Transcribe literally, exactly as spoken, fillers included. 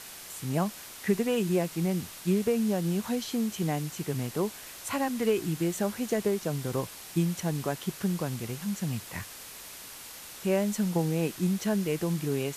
있으며 그들의 이야기는 일백 년이 훨씬 지난 지금에도 사람들의 입에서 회자될 정도로 인천과 깊은 관계를 형성했다. 대한성공회 인천 내동교회